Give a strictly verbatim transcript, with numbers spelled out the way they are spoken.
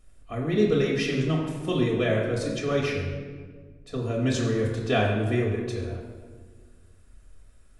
I really believe she was not fully aware of her situation, till her misery of today revealed it to her.